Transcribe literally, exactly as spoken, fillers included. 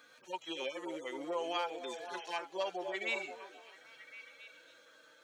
Tokyo, everywhere, worldwide, Krypton Global, baby.